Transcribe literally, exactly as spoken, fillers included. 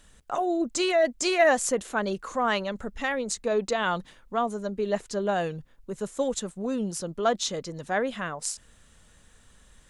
"Oh, dear, dear," said Fanny, crying and preparing to go down rather than be left alone, with the thought of wounds and bloodshed in the very house.